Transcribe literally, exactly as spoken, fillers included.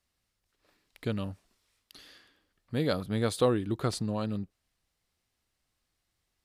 Genau. Mega, mega Story. Lukas neun und